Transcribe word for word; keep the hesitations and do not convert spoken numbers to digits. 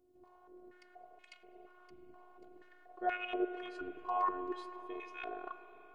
Grab another piece of the car and just phase that out.